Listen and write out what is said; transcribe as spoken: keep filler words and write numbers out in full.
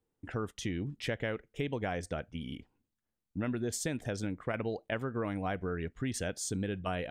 Curve two, check out cable guys dot d e. Remember, this synth has an incredible, ever-growing library of presets submitted by